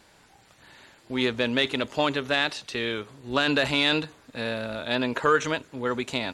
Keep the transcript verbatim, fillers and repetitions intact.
We have been making a point of that to lend a hand uh, and encouragement where we can.